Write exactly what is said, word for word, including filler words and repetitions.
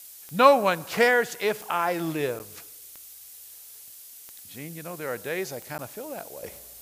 No one cares if I live. Gene, you know, there are days I kind of feel that way.